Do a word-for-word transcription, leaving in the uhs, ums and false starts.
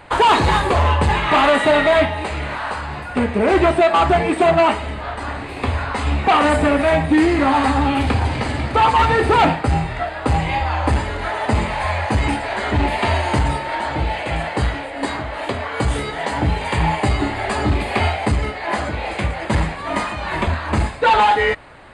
Parece mentira que entre ellos se maten y son las. Parece mentira. ¿Cómo dice?